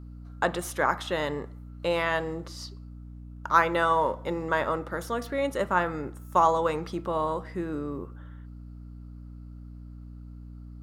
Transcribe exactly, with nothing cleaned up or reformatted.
a distraction. And I know in my own personal experience, if I'm following people who